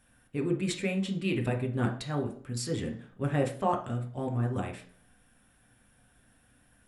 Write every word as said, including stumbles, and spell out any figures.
It would be strange indeed if I could not tell with precision what I have thought of all my life.